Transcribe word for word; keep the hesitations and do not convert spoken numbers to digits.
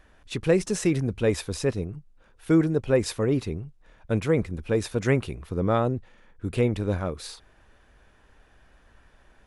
She placed a seat in the place for sitting, food in the place for eating, and drink in the place for drinking for the man who came to the house.